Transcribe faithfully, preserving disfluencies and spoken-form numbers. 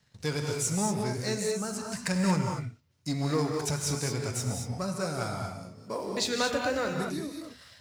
סותר את עצמו, ומה זה תקנון, אם הוא לא קצת סותר את עצמו? מה זה... בשביל מה תקנון? בדיוק.